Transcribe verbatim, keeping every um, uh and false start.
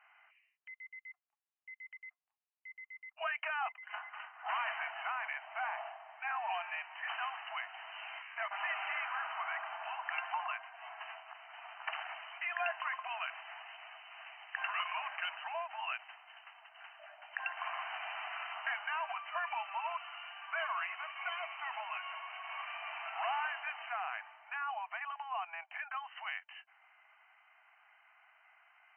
Wake up! Rise and Shine is back. Now on Nintendo Switch. Now pit gamers with explosive bullets. Electric bullets. Remote control bullets. And now with turbo mode, there are even faster bullets. Rise and Shine, now available on Nintendo Switch.